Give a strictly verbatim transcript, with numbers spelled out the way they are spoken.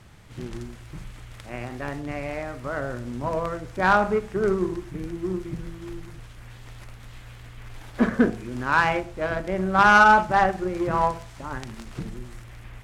do, and I never more shall be true to you. United in love as we all time do,